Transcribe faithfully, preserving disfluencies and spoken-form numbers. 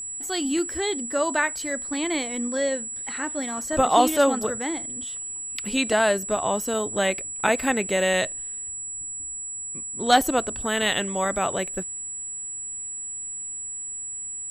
It's like you could go back to your planet and live happily and all stuff, but, but also he just wants w- revenge. He does, but also like I kind of get it. Less about the planet and more about like the